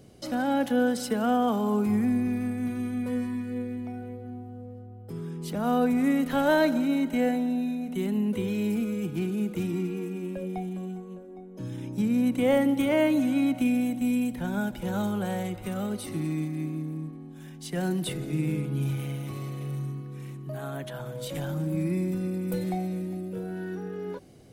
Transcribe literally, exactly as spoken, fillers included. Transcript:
下着小雨，小雨它一点一点滴滴，一点点一滴滴，它飘来飘去，像去年那场相遇。